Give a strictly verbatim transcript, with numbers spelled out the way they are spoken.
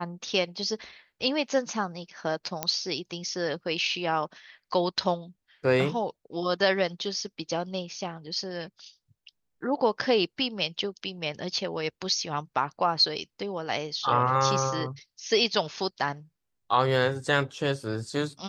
谈天，就是因为正常你和同事一定是会需要沟通，然对，后我的人就是比较内向，就是如果可以避免就避免，而且我也不喜欢八卦，所以对我来说其实啊，是一种负担。哦，原来是这样，确实就是